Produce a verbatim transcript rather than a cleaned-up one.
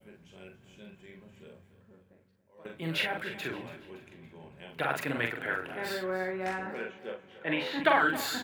Sign it, send it to you myself. In chapter two, God's going to make a paradise. Everywhere, yeah. And he starts